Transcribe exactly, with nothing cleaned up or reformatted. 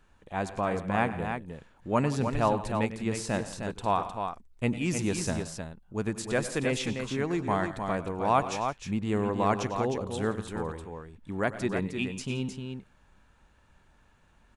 as by a magnet, one is impelled to make the ascent to the top. An easy ascent, with its destination clearly marked by the Roch Meteorological Observatory, erected in eighteen